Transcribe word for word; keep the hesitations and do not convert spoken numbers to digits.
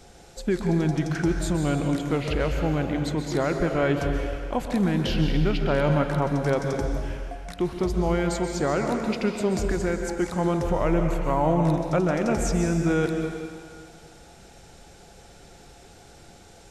Auswirkungen die Kürzungen und Verschärfungen im Sozialbereich auf die Menschen in der Steiermark haben werden. Durch das neue Sozialunterstützungsgesetz bekommen vor allem Frauen, Alleinerziehende